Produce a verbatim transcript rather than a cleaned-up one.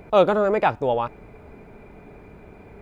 เออก็ทำไมไม่กักตัววะ